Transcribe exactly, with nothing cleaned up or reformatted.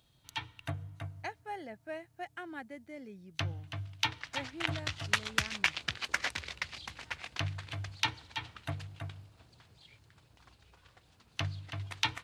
Eƒe leƒe ƒe amadede le yibɔ. Xexi le le yame.